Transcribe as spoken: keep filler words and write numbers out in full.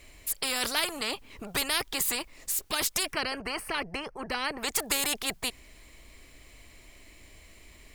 Airline ਨੇ ਬਿਨਾਂ ਕਿਸੇ ਸਪੱਸ਼ਟੀਕਰਨ ਦੇ ਸਾਡੀ ਉਡਾਣ ਵਿੱਚ ਦੇਰੀ ਕੀਤੀ।